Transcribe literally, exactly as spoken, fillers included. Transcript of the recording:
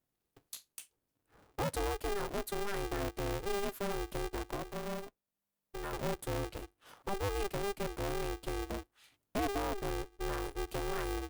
otu nwoke na otu nwanyị malitere n'ihe fọrọ nke nta ka ọ bụrụ na otu oge ọ bụghị nke nwoke bụ onye nke mbụ ebe ọ bụ na nke nwanyị